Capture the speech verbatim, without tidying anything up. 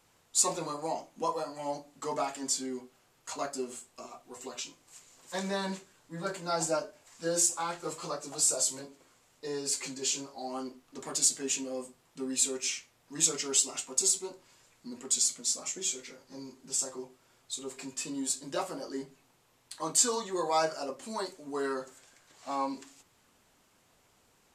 something went wrong. What went wrong? Go back into collective uh, reflection. And then we recognize that this act of collective assessment is conditioned on the participation of the research researcher slash participant and the participant slash researcher. And the cycle sort of continues indefinitely until you arrive at a point where um,